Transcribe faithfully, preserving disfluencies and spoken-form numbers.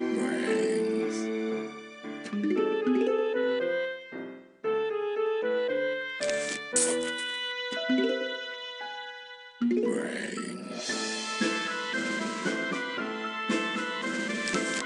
Brains.